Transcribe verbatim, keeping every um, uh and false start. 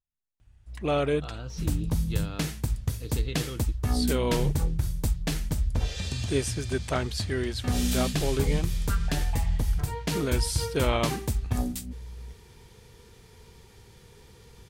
La red. Ah, sí, ya ese género último. So this is the time series from that polygon. Let's um,